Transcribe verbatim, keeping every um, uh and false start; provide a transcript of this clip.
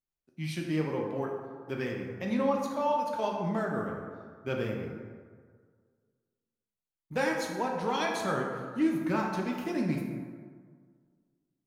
You should be able to abort the baby. And you know what it's called? It's called murdering the baby. That's what drives her. You've got to be kidding me.